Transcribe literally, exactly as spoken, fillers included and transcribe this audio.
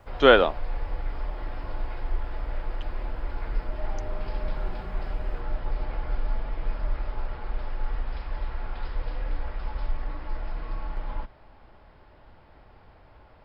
对的。